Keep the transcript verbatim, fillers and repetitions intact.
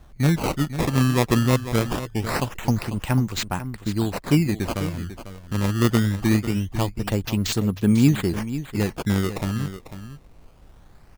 Most people love a love or soft-funking canvas back for yours truly to phone, and I'm living, breathing, palpitating some of the muses yet to come.